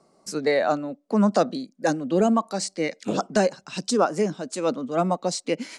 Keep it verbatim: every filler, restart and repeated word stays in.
であのこの度あのドラマ化して、はだいはちわ全はちわのドラマ化して